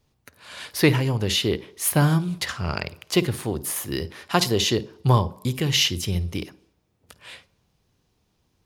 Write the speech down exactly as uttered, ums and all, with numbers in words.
所以他用的是 sometime 这个副词，它指的是某一个时间点。